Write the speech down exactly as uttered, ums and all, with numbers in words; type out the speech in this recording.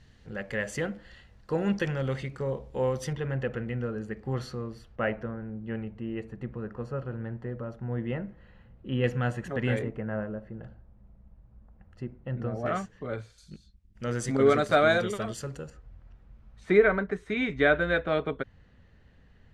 la creación con un tecnológico o simplemente aprendiendo desde cursos, Python, Unity, este tipo de cosas, realmente vas muy bien y es más experiencia okay. que nada a la final. Sí, entonces... Bueno, pues... No sé si muy bueno saberlo. ¿Están resueltas? Sí, realmente sí, ya tendría todo tu